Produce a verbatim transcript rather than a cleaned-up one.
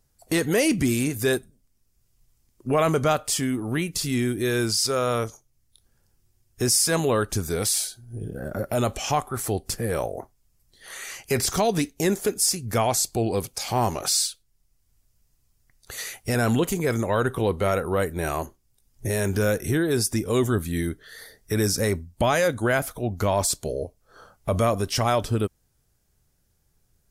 It may be that what I'm about to read to you is uh, is similar to this, an apocryphal tale. It's called the Infancy Gospel of Thomas. And I'm looking at an article about it right now. And uh, here is the overview. It is a biographical gospel about the childhood of